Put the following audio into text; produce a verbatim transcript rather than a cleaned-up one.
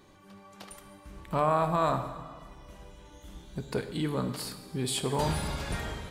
Ага. Это Иванс, весь урон.